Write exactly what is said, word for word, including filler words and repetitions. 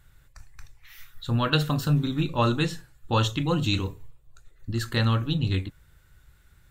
So modulus function will be always positive or zero. This cannot be negative.